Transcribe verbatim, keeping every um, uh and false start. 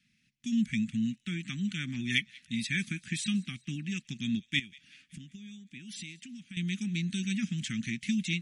公平同對等嘅貿易，而且佢決心達到呢一個嘅目標。蓬佩奧表示，中國係美國面對嘅一項長期挑戰，